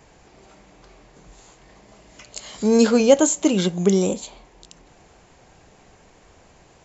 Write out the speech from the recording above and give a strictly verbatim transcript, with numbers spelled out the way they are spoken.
нихуя то стрижек блядь